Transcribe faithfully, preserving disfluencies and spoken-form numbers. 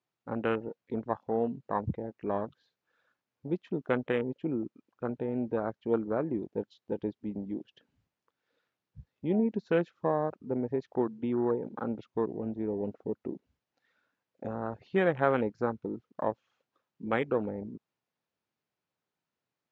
under InfoHome Tomcat logs, which will contain which will contain the actual value that's that is being used. You need to search for the message code D O M underscore one zero one four two. Uh, here I have an example of my domain